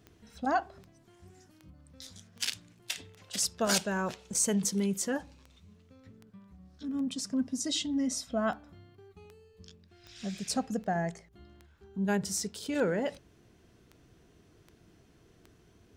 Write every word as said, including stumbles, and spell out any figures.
flap, just by about a centimetre. And I'm just going to position this flap over the top of the bag. I'm going to secure it